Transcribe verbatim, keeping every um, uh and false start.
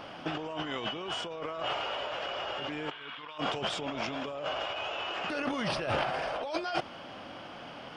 bulamıyordu. Sonra bir duran top sonucunda bu işte. Onlar